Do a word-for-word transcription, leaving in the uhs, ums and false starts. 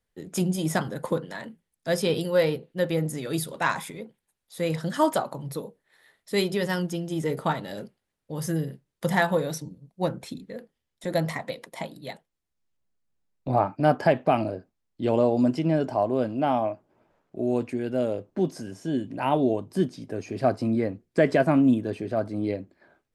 经济上的困难，而且因为那边只有一所大学，所以很好找工作，所以基本上经济这一块呢，我是不太会有什么问题的，就跟台北不太一样。哇，那太棒了！有了我们今天的讨论，那我觉得不只是拿我自己的学校经验，再加上你的学校经验，